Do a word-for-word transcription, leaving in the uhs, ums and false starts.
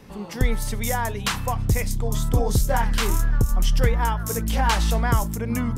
From dreams to reality, fuck Tesco store stacking. I'm straight out for the cash, I'm out for the new